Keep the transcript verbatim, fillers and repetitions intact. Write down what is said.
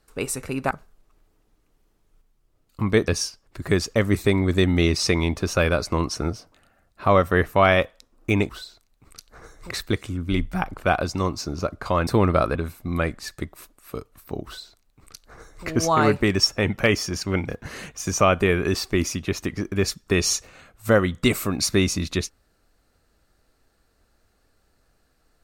basically that. I'm bitless because everything within me is singing to say that's nonsense. However, if I inexplicably back that as nonsense, that kind of torn about that of makes Bigfoot false. Because it would be the same basis, wouldn't it? It's this idea that this species just ex- this this very different species just